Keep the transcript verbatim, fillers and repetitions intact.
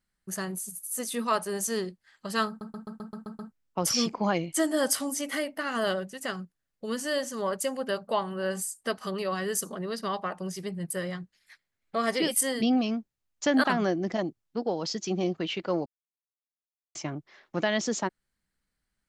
庐山这这句话真的是好像好奇怪耶，真的冲击太大了。就讲我们是什么见不得光的的朋友还是什么？你为什么要把东西变成这样？然后他就一直明明正当的，你看，如果我是今天回去跟我讲，我当然是三